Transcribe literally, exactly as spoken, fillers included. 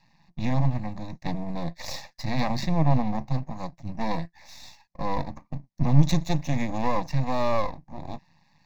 이용하는 거기 때문에 제 양심으로는 못할 것 같은데 어, 너무 직접적이고요. 제가 그